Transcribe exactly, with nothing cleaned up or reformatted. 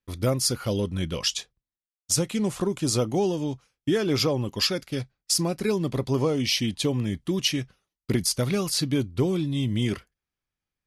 В Данце холодный дождь. Закинув руки за голову, я лежал на кушетке, смотрел на проплывающие темные тучи, представлял себе дольний мир.